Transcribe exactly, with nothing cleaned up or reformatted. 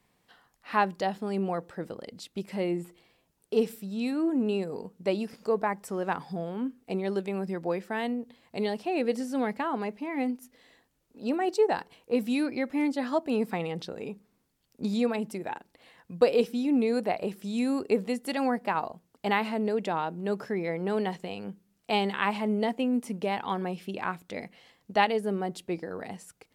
have definitely more privilege, because if you knew that you could go back to live at home and you're living with your boyfriend and you're like, hey, if it doesn't work out, my parents, you might do that. If you your parents are helping you financially, you might do that. But if you knew that if you if this didn't work out and I had no job, no career, no nothing, and I had nothing to get on my feet after, that is a much bigger risk.